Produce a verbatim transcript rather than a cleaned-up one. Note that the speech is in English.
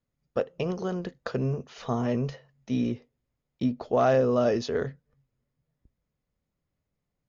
But England couldn't find the equaliser.